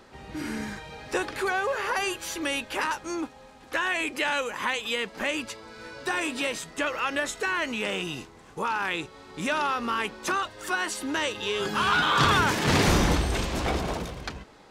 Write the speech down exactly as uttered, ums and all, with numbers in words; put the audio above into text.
The crew hates me, Captain. They don't hate you, Pete. They just don't understand ye. Why, you're my top first mate, you... Ah!